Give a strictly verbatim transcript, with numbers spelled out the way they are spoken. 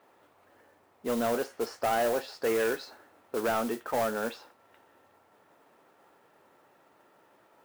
You'll notice the stylish stairs, the rounded corners,